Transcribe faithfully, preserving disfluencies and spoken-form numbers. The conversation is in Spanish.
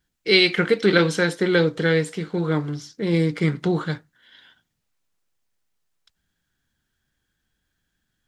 Eh, creo que tú la usaste la otra vez que jugamos, eh, que empuja.